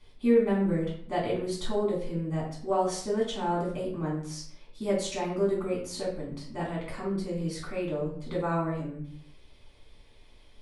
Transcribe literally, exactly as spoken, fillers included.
He remembered that it was told of him that, while still a child of eight months, he had strangled a great serpent that had come to his cradle to devour him.